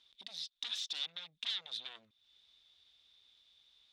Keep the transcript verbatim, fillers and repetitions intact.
It is dusty and my gown is long.